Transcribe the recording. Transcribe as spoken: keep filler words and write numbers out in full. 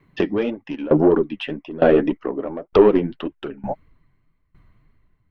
seguenti il lavoro di centinaia di programmatori in tutto il mondo.